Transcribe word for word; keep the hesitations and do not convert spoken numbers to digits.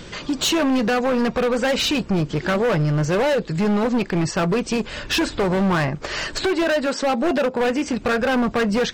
И чем недовольны правозащитники? Кого они называют виновниками событий шестого мая? В студии «Радио Свобода» руководитель программы поддержки